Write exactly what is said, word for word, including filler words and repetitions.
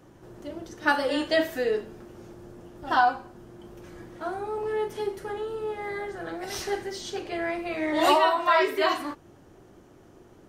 Didn't we just how they eat their food. Oh. How? Oh, I'm gonna take twenty years and I'm gonna cut this chicken right here. Oh, oh my god.